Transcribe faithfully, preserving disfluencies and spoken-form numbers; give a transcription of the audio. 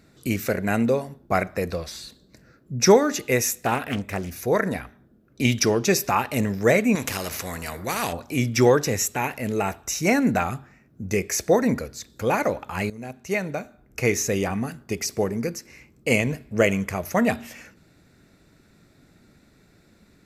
y Fernando, parte dos. George está en California. Y George está en Redding, California. ¡Wow! Y George está en la tienda Dick's Sporting Goods. Claro, hay una tienda que se llama Dick's Sporting Goods en Redding, California.